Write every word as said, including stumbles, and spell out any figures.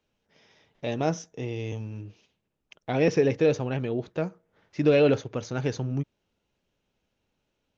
Además, eh, a veces la historia de los samuráis me gusta. Siento que algo de los sus personajes son muy